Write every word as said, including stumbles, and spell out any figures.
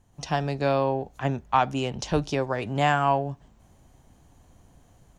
time ago. I'm obviously in Tokyo right now.